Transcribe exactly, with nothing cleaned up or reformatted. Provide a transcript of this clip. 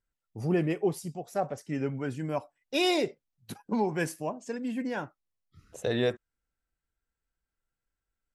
vous l'aimez aussi pour ça, parce qu'il est de mauvaise humeur et de mauvaise foi. C'est l'ami Julien. Salut à tous.